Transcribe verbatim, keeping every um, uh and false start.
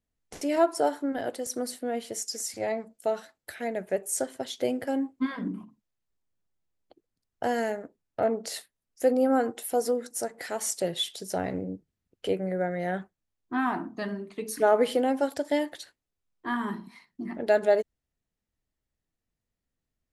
Die Hauptsache mit Autismus für mich ist, dass ich einfach keine Witze verstehen kann. Hm. Ähm, und wenn jemand versucht, sarkastisch zu sein gegenüber mir, Ah, dann kriegst du. glaube ich ihn einfach direkt. Ah, ja. Und dann werde ich